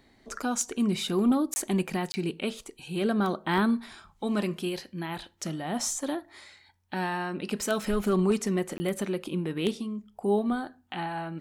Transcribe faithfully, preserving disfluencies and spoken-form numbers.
podcast in de show notes en ik raad jullie echt helemaal aan om er een keer naar te luisteren. Um, ik heb zelf heel veel moeite met letterlijk in beweging komen. Um,